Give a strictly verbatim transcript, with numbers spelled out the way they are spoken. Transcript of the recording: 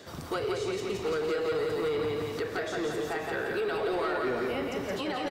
what issues people are dealing with when depression is a factor, you know, or, yeah. you know,